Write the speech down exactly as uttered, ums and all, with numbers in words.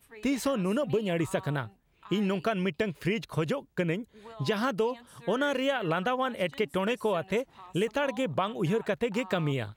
ᱛᱤᱥ ᱦᱚᱸ ᱱᱩᱱᱟᱹᱜ ᱵᱟᱹᱧ ᱟᱹᱲᱤᱥ ᱟᱠᱟᱱᱟ ᱾ ᱤᱧ ᱱᱚᱝᱠᱟᱱ ᱢᱤᱫᱴᱟᱝ ᱯᱷᱨᱤᱡᱽ ᱠᱷᱚᱡᱚᱜ ᱠᱟᱹᱱᱟᱹᱧ ᱡᱟᱦᱟᱸ ᱫᱚ ᱚᱱᱟ ᱨᱮᱭᱟᱜ ᱞᱟᱸᱫᱟᱣᱟᱱ ᱮᱴᱠᱮᱴᱚᱬᱮ ᱠᱚ ᱟᱛᱮ ᱞᱮᱛᱟᱲ ᱜᱮ ᱵᱟᱝ ᱩᱭᱦᱟᱹᱨ ᱠᱟᱛᱮ ᱜᱮ ᱠᱟᱹᱢᱤᱭᱟ ᱾